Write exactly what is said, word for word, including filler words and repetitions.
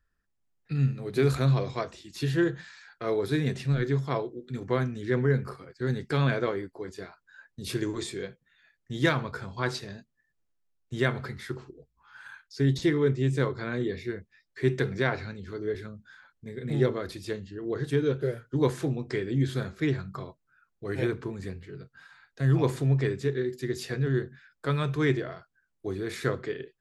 嗯，我觉得很好的话题。其实，呃，我最近也听到一句话，我我不知道你认不认可，就是你刚来到一个国家，你去留学，你要么肯花钱，你要么肯吃苦。所以这个问题在我看来也是可以等价成你说留学生那个那个要不嗯，要去兼职。我是觉得，对，如果父母给的预算非常高，我是觉得哎，不用兼职的。但如果好，父母给的这呃这个钱就是刚刚多一点儿，我觉得是要给